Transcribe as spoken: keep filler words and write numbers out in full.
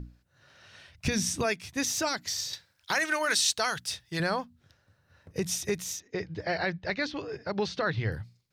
Because, like, this sucks. I don't even know where to start, you know? It's, it's, it, I, I guess we'll, we'll start here.